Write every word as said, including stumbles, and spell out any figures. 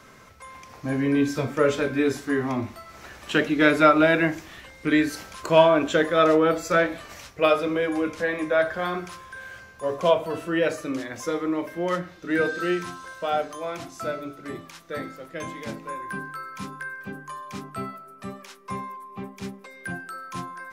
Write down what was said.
Maybe you need some fresh ideas for your home. Check you guys out later. Please call and check out our website, plaza maywood painting dot com, or call for a free estimate at seven oh four, three oh three, five one seven three. Thanks. I'll catch you guys later.